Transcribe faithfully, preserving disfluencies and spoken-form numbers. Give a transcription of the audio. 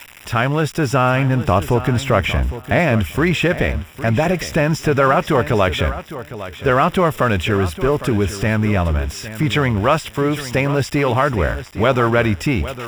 Timeless design and thoughtful construction, and free shipping, and that extends to their outdoor collection. Their outdoor furniture is built to withstand the elements, featuring rust-proof stainless steel hardware, weather-ready teak,